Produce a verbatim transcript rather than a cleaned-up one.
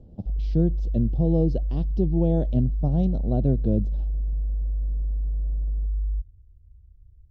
of shirts and polos, activewear, and fine leather goods